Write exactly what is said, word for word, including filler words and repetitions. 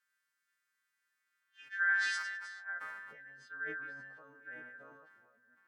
He dressed in his Arabian clothing and